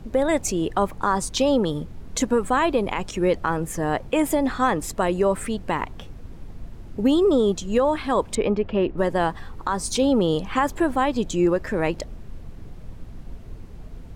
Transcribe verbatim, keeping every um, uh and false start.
ability of Ask Jamie to provide an accurate answer is enhanced by your feedback. We need your help to indicate whether Ask Jamie has provided you a correct